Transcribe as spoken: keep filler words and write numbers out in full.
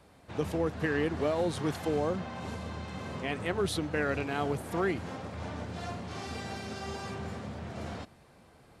The fourth period, Wells with four, and Emerson Beretta now with three.